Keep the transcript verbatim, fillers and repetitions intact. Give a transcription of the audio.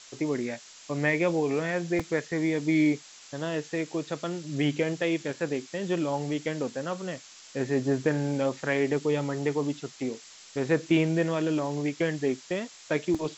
बहुत ही बढ़िया है। और मैं क्या बोल रहा हूँ यार, देख वैसे भी अभी है ना, ऐसे कुछ अपन वीकेंड टाइप ऐसे देखते हैं, जो लॉन्ग वीकेंड होते हैं ना अपने, जैसे जिस दिन फ्राइडे को या मंडे को भी छुट्टी हो, वैसे तीन दिन वाले लॉन्ग वीकेंड देखते हैं, ताकि उस